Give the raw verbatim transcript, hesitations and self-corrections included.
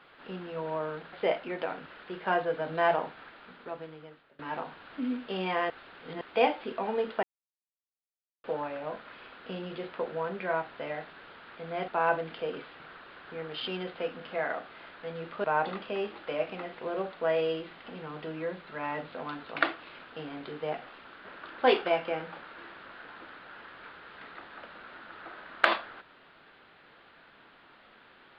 in your, that's it, you're done, because of the metal, rubbing against the metal. Mm-hmm. and, and that's the only place foil, and you just put one drop there, and that bobbin case, your machine is taken care of. Then you put the bobbin case back in its little place, you know, do your thread, so on and so on, and do that plate back in.